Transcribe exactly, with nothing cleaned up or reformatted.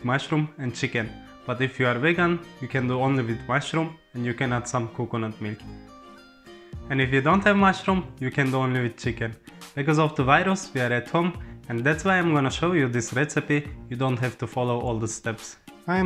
mushroom and chicken. But if you are vegan, you can do only with mushroom and you can add some coconut milk. And if you don't have mushroom, you can do only with chicken. Because of the virus, we are at home, and that's why I'm gonna show you this recipe. You don't have to follow all the steps.